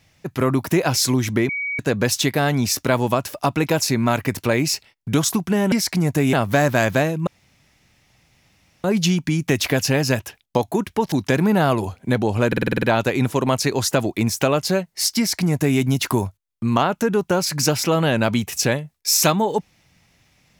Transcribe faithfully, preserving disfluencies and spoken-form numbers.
Produkty a služby můžete bez čekání spravovat v aplikaci Marketplace, dostupné tiskněte je na w w w tečka i g p tečka c z. Pokud po terminálu nebo hledáte informaci o stavu instalace, stiskněte jedničku. Máte dotaz k zaslané nabídce? Samo